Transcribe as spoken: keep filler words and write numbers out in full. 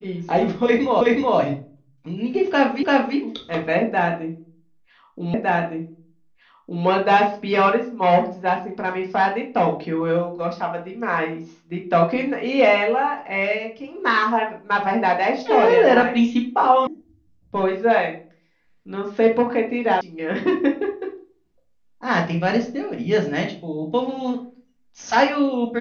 Aí Isso. foi e morre, foi e morre. Ninguém fica vivo, fica vivo. É verdade. Uma, verdade. Uma das piores mortes, assim, pra mim foi a de Tóquio. Eu gostava demais de Tóquio. E ela é quem narra, na verdade, a É, história, ela não era a é? principal. Pois é. Não sei por que tirar. Tinha. Ah, tem várias teorias, né? Tipo, o povo sai o